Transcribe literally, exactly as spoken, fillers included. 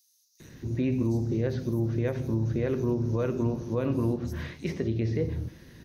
P group, S group, F group, L group, वर group, one group, इस तरीके से